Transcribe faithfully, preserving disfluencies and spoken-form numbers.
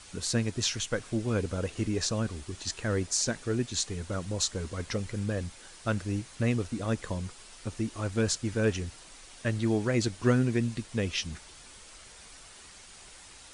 of saying a disrespectful word about a hideous idol which is carried sacrilegiously about Moscow by drunken men under the name of the icon of the Iversky Virgin, and you will raise a groan of indignation.